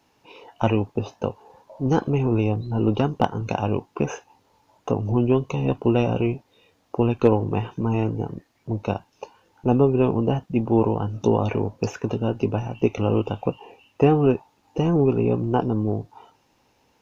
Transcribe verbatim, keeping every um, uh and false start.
Arupus to nya meh uliun lalu jampa angka arupus to hunjung kaya pulai ari pulai ke rumah mayanya muka lama bilang udah diburu antu arupus ketika tiba hati lalu takut teng teng William nak nemu